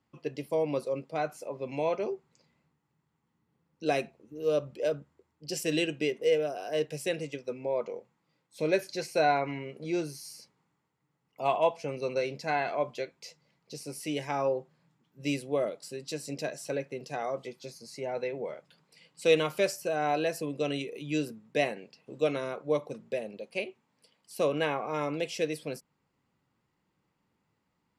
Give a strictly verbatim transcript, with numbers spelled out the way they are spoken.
the deformers on parts of the model, like uh, uh, just a little bit, uh, a percentage of the model. So let's just um, use our options on the entire object just to see how these work. So just select the entire object just to see how they work. So in our first uh, lesson, we're going to use bend. We're going to work with bend, okay? So now um, make sure this one is